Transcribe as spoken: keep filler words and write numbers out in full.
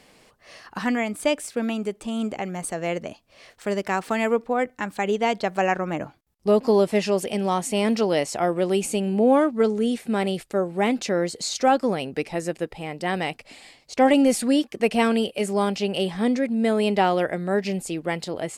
one hundred six remain detained at Mesa Verde. For the California Report, I'm Farida Jhabvala Romero. Local officials in Los Angeles are releasing more relief money for renters struggling because of the pandemic. Starting this week, the county is launching a one hundred million dollars emergency rental assistance